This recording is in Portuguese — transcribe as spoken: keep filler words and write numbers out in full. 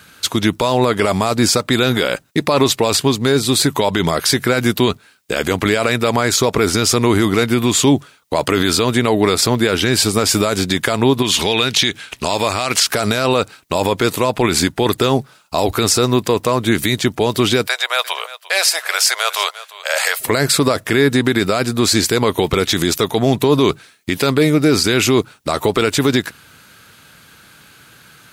de Paula, Gramado e Sapiranga. E para os próximos meses, o Cicobi Maxicrédito deve ampliar ainda mais sua presença no Rio Grande do Sul, com a previsão de inauguração de agências nas cidades de Canudos, Rolante, Nova Hartz, Canela, Nova Petrópolis e Portão, alcançando um total de vinte pontos de atendimento. Esse crescimento é reflexo da credibilidade do sistema cooperativista como um todo e também o desejo da cooperativa de